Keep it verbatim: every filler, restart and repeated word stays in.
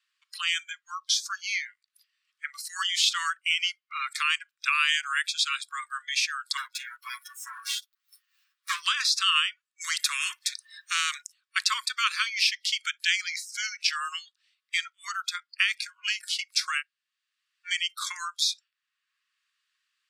a plan that works for you. And before you start any uh, kind of diet or exercise program, be sure and talk to your doctor first. The last time we talked, um, I talked about how you should keep a daily food journal in order to accurately keep track of how many carbs